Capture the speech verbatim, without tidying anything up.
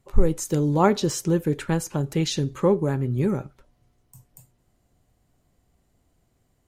operates the largest liver transplantation program in Europe.